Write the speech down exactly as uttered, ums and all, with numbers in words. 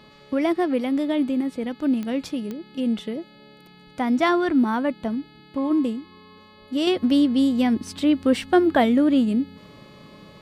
உலக விலங்குகள் தின சிறப்பு நிகழ்ச்சியில் இன்று தஞ்சாவூர் மாவட்டம் Poondi A V V M Sri புஷ்பம் கல்லூரியின்